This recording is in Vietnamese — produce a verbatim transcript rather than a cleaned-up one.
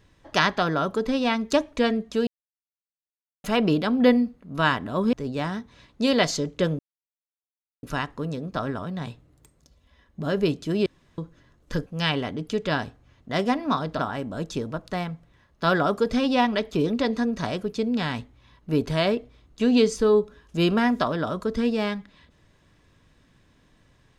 Tất cả tội lỗi của thế gian chất trên Chúa phải bị đóng đinh và đổ huyết từ giá như là sự trừng phạt của những tội lỗi này. Bởi vì Chúa Giêsu thực Ngài là Đức Chúa Trời đã gánh mọi tội bởi chịu báp têm. Tội lỗi của thế gian đã chuyển trên thân thể của chính Ngài. Vì thế, Chúa Giêsu vì mang tội lỗi của thế gian